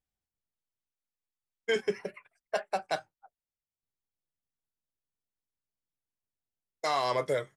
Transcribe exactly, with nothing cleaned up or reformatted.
No, amateur.